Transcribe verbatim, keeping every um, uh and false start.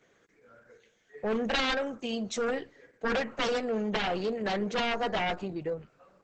ஒன்றானும் தீஞ்சொல் பொருட்பயன் உண்டாயின் நன்றாகதாகிவிடும்.